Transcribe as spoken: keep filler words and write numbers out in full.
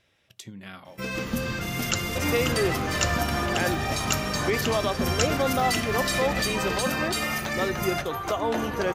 to now. En weet je wat er mij vandaag weer opvalt? Deze morgen, dat ik hier totaal niet